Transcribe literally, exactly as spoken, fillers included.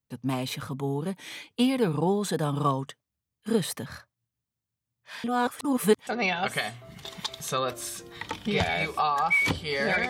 dat meisje geboren, eerder roze dan rood. Rustig. Okay, so let's get yes. you off here.